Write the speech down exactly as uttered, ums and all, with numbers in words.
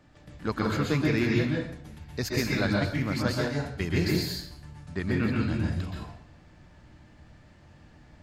Lo que resulta increíble es que entre las víctimas haya bebés de menos de un año.